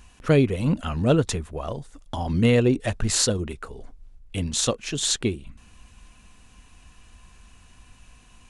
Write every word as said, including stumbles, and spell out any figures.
Trading and relative wealth are merely episodical in such a scheme.